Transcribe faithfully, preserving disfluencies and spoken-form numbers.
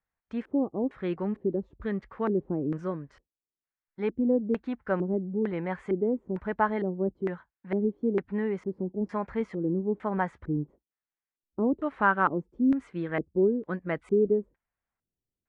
Die Voraufregung für das Sprint-Qualifying summt. Les pilotes d'équipe comme Red Bull et Mercedes ont préparé leur voiture, vérifié les pneus et se sont concentrés sur le nouveau format Sprint. Autofahrer aus Teams wie Red Bull und Mercedes